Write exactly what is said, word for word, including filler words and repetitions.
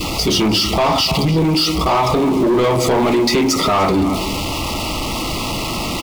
zwischen Sprachstilen, Sprachen oder Formalitätsgraden.